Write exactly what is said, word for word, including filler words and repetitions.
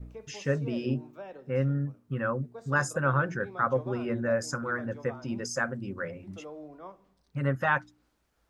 should be in, you know, less than one hundred, probably in the somewhere in the fifty to seventy range. And in fact,